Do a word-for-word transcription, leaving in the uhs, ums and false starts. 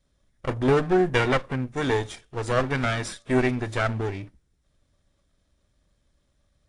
A global development village was organized during the Jamboree.